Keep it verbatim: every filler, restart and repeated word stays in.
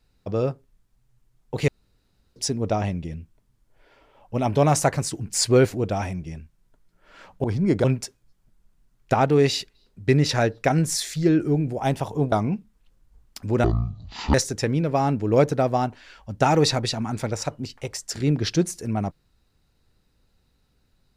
habe, okay, um siebzehn Uhr dahin gehen. Und am Donnerstag kannst du um zwölf Uhr dahin gehen. Und hingegangen. Und dadurch bin ich halt ganz viel irgendwo einfach irgendwo gegangen, wo dann feste Termine waren, wo Leute da waren. Und dadurch habe ich am Anfang, das hat mich extrem gestützt in meiner